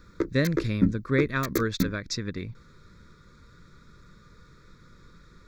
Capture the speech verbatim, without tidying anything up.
Then came the great outburst of activity.